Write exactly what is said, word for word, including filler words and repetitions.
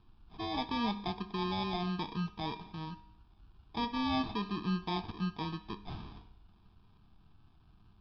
Saya akan letak particular yang the insightful. Everyone should be involved in politics.